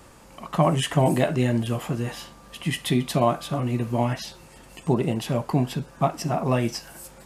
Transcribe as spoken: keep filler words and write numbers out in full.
I can't just can't get the ends off of this. It's just too tight, so I need a vice to put it in. So I'll come to back to that later.